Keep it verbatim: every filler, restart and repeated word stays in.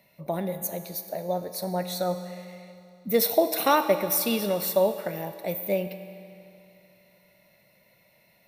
abundance. I just, I love it so much. So this whole topic of seasonal soul craft, I think